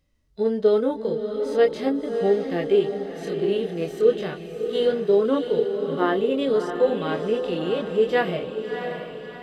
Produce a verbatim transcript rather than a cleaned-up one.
उन दोनों को स्वच्छंद घूमता देख सुग्रीव ने सोचा कि उन दोनों को बाली ने उसको मारने के लिए भेजा है।